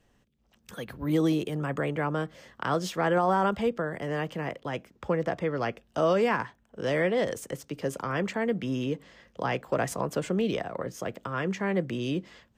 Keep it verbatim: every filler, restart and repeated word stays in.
like really in my brain drama, I'll just write it all out on paper. And then I can like point at that paper like, oh yeah, there it is. It's because I'm trying to be like what I saw on social media, or it's like I'm trying to be